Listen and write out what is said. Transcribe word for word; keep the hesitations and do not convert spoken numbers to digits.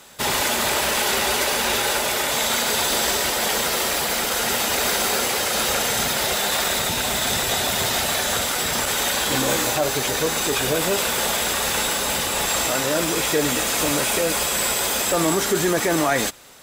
الحركة شوفوا كشوفاتها يعني عنده إشكالية، ثم إشكال ثم مشكل في مكان معين.